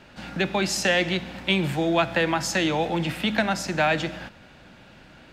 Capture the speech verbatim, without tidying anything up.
Depois segue em voo até Maceió, onde fica na cidade